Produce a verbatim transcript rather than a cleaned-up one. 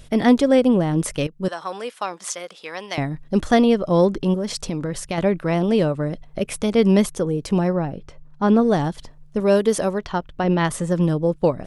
An undulating landscape with a homely farmstead here and there, and plenty of old English timber scattered grandly over it, extended mistily to my right. On the left, the road is overtopped by masses of noble forest.